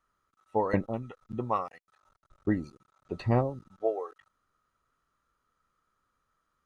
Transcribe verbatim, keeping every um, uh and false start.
For an undetermined reason, the town board